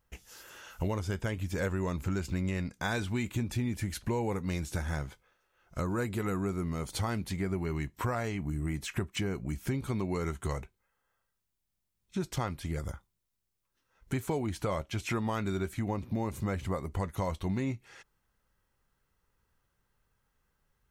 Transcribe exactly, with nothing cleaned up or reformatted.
I want to say thank you to everyone for listening in as we continue to explore what it means to have a regular rhythm of time together where we pray, we read scripture, we think on the word of God. Just time together. Before we start, just a reminder that if you want more information about the podcast or me,